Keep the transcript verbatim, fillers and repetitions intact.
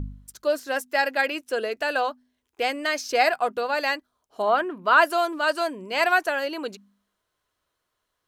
West coast रस्त्यार गाडी चलयतालों तेन्ना शॅर ऑटोवाल्यान हॉर्न वाजोवन वाजोवन नॅर्वां चाळयलीं म्हजीं.